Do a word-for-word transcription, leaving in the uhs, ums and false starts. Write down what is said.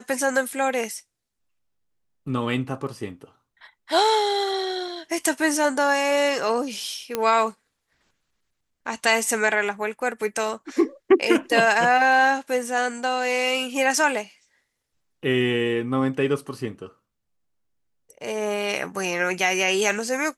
pensando en flores. Noventa por ciento. ¡Ah! Está pensando en... Uy, wow. Hasta se me relajó el cuerpo y todo. Está pensando en girasoles. Eh, noventa y dos por ciento. Eh, bueno, ya, ya, ya no se me